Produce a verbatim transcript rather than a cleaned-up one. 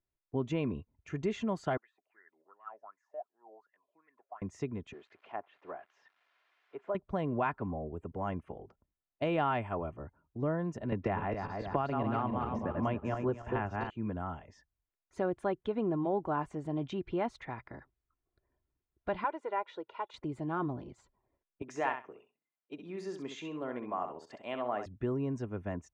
Well, Jamie, traditional cybersecurity relies on set rules and human-defined signatures to catch threats. It's like playing whack-a-mole with a blindfold. A I, however, learns and adapts, spotting anomalies that might slip past human eyes. So it's like giving the mole glasses and a G P S tracker. But how does it actually catch these anomalies? Exactly. It uses machine learning models to analyze billions of events